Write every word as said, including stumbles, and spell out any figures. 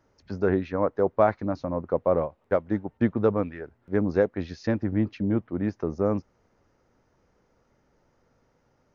da região até o Parque Nacional do Caparaó, que abriga o Pico da Bandeira. Tivemos épocas de cento e vinte mil turistas anos.